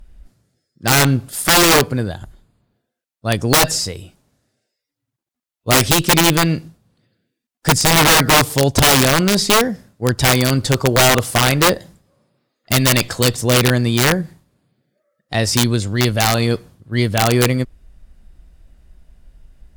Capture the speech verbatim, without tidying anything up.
I'm fully open to that. Like, let's see. Like, he could even, could Syndergaard go full Taillon this year, where Taillon took a while to find it, and then it clicked later in the year, as he was reevalu- reevaluating it?